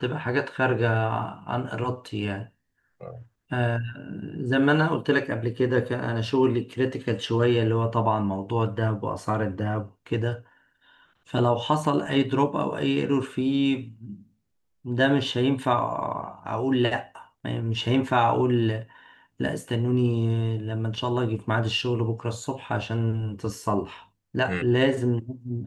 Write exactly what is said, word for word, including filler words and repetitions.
تبقى حاجات خارجة عن إرادتي يعني. آه. آه زي ما أنا قلت لك قبل كده، كان أنا شغلي كريتيكال شوية، اللي هو طبعا موضوع الدهب وأسعار الدهب وكده. فلو حصل أي دروب أو أي ايرور فيه، ده مش هينفع أقول لأ. مش هينفع أقول لا استنوني لما ان شاء الله اجي في ميعاد الشغل بكره الصبح عشان تتصلح. لا، مم. لازم